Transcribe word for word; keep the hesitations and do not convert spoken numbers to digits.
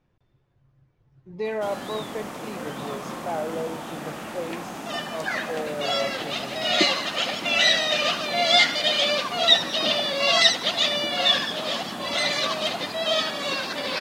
They are perfect images, parallel to the face of the criminal.